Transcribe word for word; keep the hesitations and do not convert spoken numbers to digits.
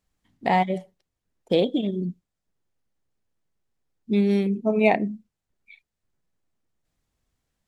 Đây, thế thì ừ, công nhận.